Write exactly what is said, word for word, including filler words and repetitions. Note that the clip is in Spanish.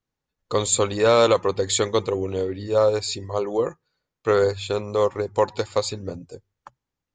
Consolidada la protección contra vulnerabilidades y malware, proveyendo reportes fácilmente.